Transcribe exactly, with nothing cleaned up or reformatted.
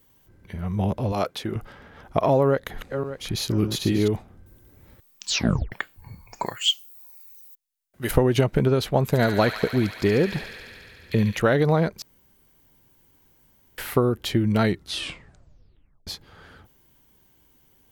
Yeah, a lot to uh, Ulrich. She salutes to you. Of course. Before we jump into this, one thing I like that we did in Dragonlance, refer to knights.